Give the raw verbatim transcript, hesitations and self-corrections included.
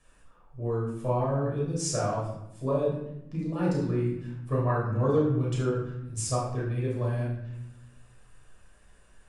or far in the south, fled delightedly from our northern winter and sought their native land,